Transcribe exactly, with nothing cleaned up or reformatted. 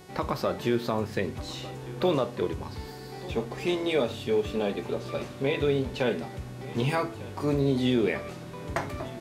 高さじゅうさんセンチとなっております。食品には使用しないでください。メイドインチャイナにひゃくにじゅうえん。